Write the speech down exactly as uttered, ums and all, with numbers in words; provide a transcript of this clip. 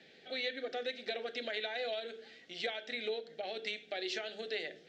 आपको ये भी बता दें कि गर्भवती महिलाएं और यात्री लोग बहुत ही परेशान होते हैं।